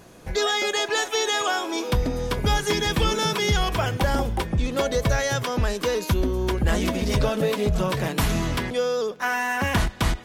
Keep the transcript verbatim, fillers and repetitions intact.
The way you they bless me, they want me. Cause you they follow me up and down. You know they tire for my case, so now you be the God where they talk and do. Yo, ah.